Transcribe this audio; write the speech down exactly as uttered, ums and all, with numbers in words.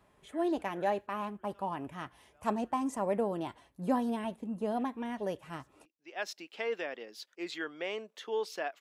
ช่วยในการย่อยแป้งไปก่อนค่ะทำให้แป้งซาวร์โดเนี่ยย่อยง่ายขึ้นเยอะมากๆเลยค่ะThe เอส ดี เค that is is your main tool set